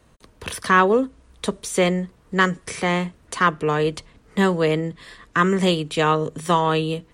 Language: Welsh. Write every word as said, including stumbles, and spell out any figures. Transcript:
Porthcawl, twpsyn, nanlle, tabloid, nhywyn, amhleidiol, ddoi,